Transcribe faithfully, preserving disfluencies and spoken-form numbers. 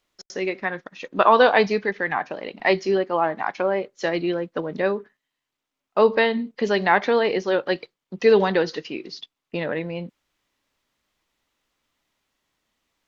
they get kind of frustrated. But although I do prefer natural lighting, I do like a lot of natural light. So I do like the window open because like natural light is li- like through the window is diffused. You know what I mean?